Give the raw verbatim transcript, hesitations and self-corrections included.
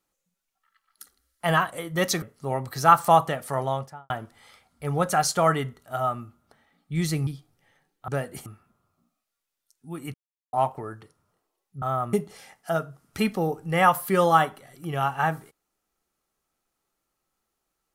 And I that's a Laura, because I fought that for a long time. And once I started um, using, but it's awkward. Um, it, uh, people now feel like, you know, I've